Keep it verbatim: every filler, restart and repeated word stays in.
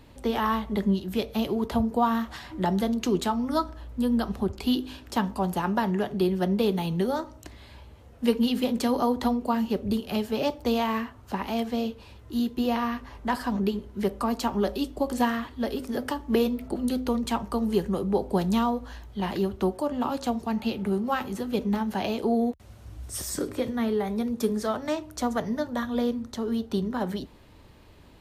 tê a được Nghị viện e u thông qua, đám dân chủ trong nước nhưng ngậm hột thị chẳng còn dám bàn luận đến vấn đề này nữa. Việc Nghị viện châu Âu thông qua hiệp định e vê ép tê a và e vê i pê a đã khẳng định việc coi trọng lợi ích quốc gia, lợi ích giữa các bên cũng như tôn trọng công việc nội bộ của nhau là yếu tố cốt lõi trong quan hệ đối ngoại giữa Việt Nam và e u. Sự kiện này là nhân chứng rõ nét cho vận nước đang lên, cho uy tín và vị